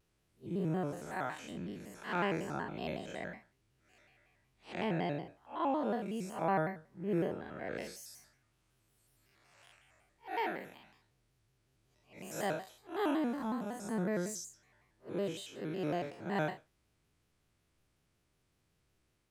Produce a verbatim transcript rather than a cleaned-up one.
These eyes on nature, and all of these are real numbers. Everything. Except non-anomalous numbers, which would be like that.